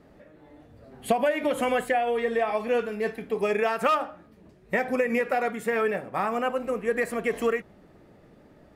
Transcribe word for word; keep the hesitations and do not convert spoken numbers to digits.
सबैको समस्या हो, यसले अग्रणी नेतृत्व गरिरहेछ। यहाँ कुनै नेता र विषय होइन, भावना पनि त हुन्छ। यो देशमा के चोरै